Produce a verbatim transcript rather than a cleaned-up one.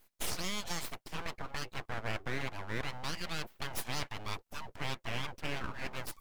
C is the chemical makeup of our body, where the negative things happen that impact our internal organs